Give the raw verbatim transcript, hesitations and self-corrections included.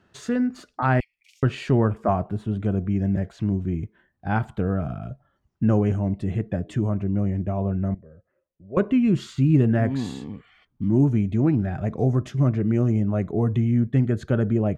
Since I for sure thought this was gonna be the next movie after uh, No Way Home to hit that two hundred million dollar number, what do you see the next Mm. movie doing that? Like over two hundred million? Like, or do you think it's gonna be like